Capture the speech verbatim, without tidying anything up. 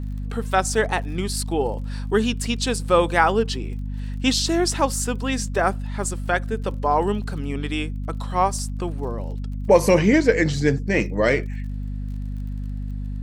professor at New School, where he teaches Vogueology. He shares how Sibley's death has affected the ballroom community across the world. Well, so here's an interesting thing, right?